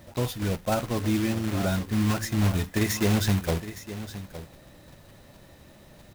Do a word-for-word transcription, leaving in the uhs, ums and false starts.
Los leopardos viven durante un máximo de trece años en cautiverio.